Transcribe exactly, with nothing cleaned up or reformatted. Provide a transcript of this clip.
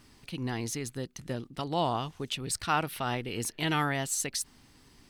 recognizes that the, the law, which was codified, is N R S six